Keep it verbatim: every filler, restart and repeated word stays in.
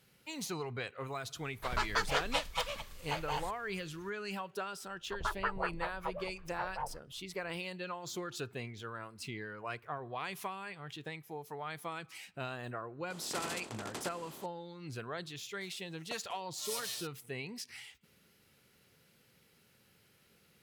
changed a little bit over the last twenty-five years, hasn't it? And uh, Laurie has really helped us, our church family, navigate that. So she's got a hand in all sorts of things around here, like our Wi-Fi. Aren't you thankful for Wi-Fi? Uh, and our website and our telephones and registrations and just all sorts of things.